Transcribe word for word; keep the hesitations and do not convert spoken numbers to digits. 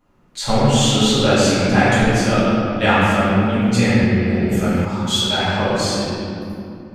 从实时的形态推测，两phần硬件于古坟时代后期。